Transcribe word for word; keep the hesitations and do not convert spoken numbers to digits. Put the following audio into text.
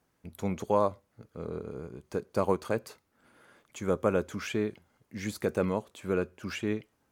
ton droit, euh, ta, ta retraite, tu vas pas la toucher jusqu'à ta mort, tu vas la toucher